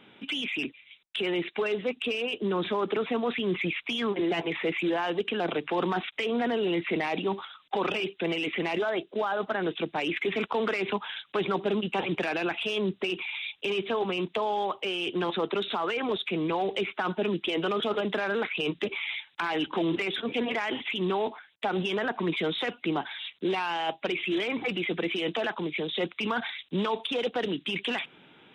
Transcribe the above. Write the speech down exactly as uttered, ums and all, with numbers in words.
difícil que después de que nosotros hemos insistido en la necesidad de que las reformas tengan el escenario correcto, en el escenario adecuado para nuestro país, que es el Congreso, pues no permitan entrar a la gente. En este momento eh, nosotros sabemos que no están permitiendo no solo entrar a la gente al Congreso en general, sino también a la Comisión Séptima. La presidenta y vicepresidenta de la Comisión Séptima no quiere permitir que la